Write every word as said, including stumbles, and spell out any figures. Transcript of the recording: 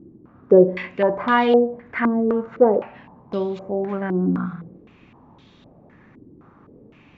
the the Thai Thai fried tofu lah